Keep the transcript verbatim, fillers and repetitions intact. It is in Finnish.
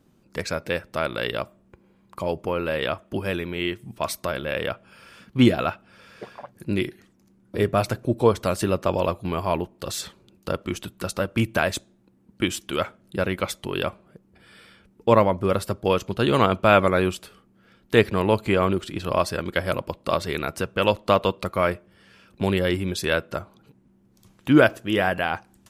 tiedätkö, tehtaille ja kaupoille ja puhelimiin vastailee ja vielä, niin ei päästä kukoistaan sillä tavalla, kun me haluttaisiin tai pystyttäisiin tai pitäisi pystyä ja rikastua ja oravan pyörästä pois, mutta jonain päivänä just teknologia on yksi iso asia, mikä helpottaa siinä, että se pelottaa totta kai monia ihmisiä, että työt viedään,